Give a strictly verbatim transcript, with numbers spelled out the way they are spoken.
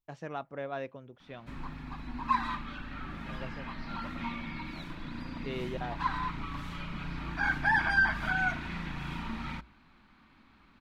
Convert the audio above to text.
hacer la prueba de conducción. Tengo que hacer. Sí, ya.